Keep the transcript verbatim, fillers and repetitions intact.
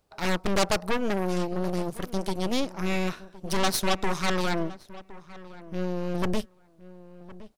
uh, pendapat gue mengenai overthinking ini uh, jelas suatu hal yang hmm, lebih